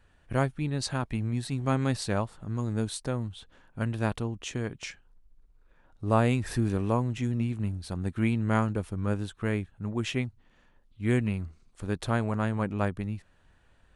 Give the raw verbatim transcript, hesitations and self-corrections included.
But I've been as happy musing by myself among those stones under that old church, lying through the long June evenings on the green mound of her mother's grave, and wishing, yearning for the time when I might lie beneath.